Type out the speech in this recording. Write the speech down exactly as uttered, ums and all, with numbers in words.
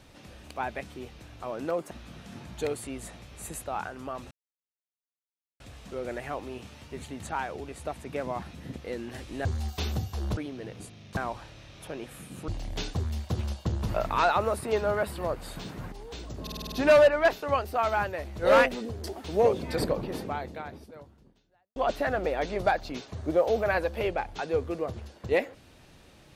by Becky. I got no time. Josie's sister and mum, who are gonna help me literally tie all this stuff together in three minutes. Now, twenty-three. Uh, I, I'm not seeing no restaurants. Do you know where the restaurants are around there? Right? Whoa, just got kissed by a guy still. What a tenner, mate. I'll give it back to you. We're gonna organise a payback. I'll do a good one. Yeah?